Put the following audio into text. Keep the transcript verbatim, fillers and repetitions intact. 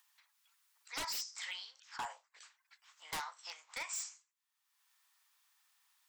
plus three i b. Now in this